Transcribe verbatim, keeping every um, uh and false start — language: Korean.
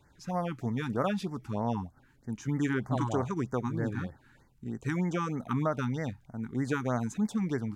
상황을 보면 열한 시부터 준비를 본격적으로 어머. 하고 있다고 합니다. 네네. 이 대웅전 앞마당에 한 의자가 한 삼천 개 정도